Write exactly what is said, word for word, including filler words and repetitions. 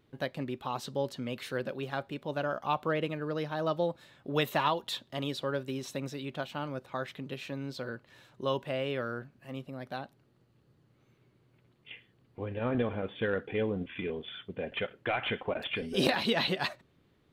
that can be possible to make sure that we have people that are operating at a really high level without any sort of these things that you touched on with harsh conditions or low pay or anything like that? Boy, now I know how Sarah Palin feels with that gotcha question. Yeah, yeah, yeah.